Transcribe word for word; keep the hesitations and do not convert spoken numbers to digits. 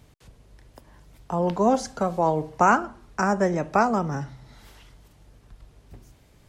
El gos que vol pa ha de llepar la mà.